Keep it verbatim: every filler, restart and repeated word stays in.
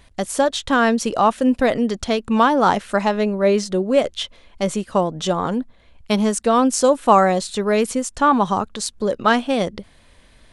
At such times he often threatened to take my life for having raised a witch, as he called John, and has gone so far as to raise his tomahawk to split my head.